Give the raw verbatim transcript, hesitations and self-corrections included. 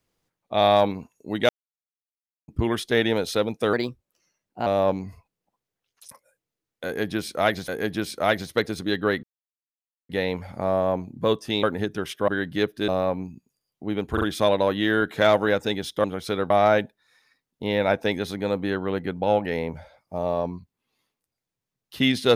Um, we got Pooler Stadium at seven thirty. Um, it just, I just, it just, I expect this to be a great game. Um, both teams starting to hit their strawberry gifted. Um, we've been pretty solid all year. Calvary, I think, is starting to set their ride, and I think this is going to be a really good ball game. Um, keys to